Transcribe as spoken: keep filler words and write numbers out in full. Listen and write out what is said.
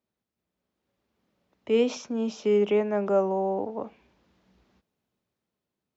песни сиреноголового